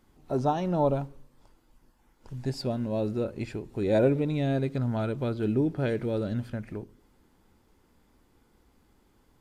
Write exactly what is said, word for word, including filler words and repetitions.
Assign हो रहा, तो this one was the issue. कोई एरर भी नहीं आया, लेकिन हमारे पास जो लूप है it was a infinite loop.